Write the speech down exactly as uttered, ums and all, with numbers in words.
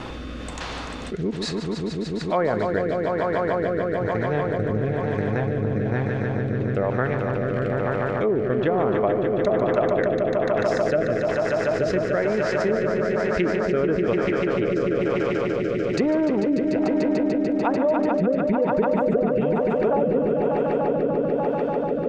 Oops. Oh yeah, we great. Nothing in there, nothing in there, nothing in there, nothing in there. They're all burning. Oh, from John. Does it phrase? Pete, so it is. Dear, I know it may be a bit